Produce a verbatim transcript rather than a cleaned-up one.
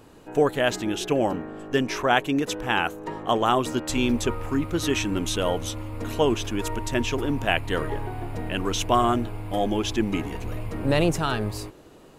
Forecasting a storm, then tracking its path allows the team to pre-position themselves close to its potential impact area and respond almost immediately. Many times,